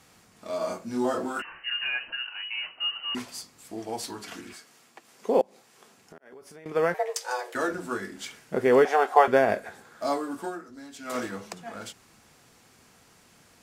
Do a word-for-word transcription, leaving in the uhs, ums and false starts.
uh, new artwork, full of all sorts of goodies. Cool. All right, what's the name of the record? Uh, Garden of Rage. Okay, where did you record that? Uh, we recorded at Mansion Audio last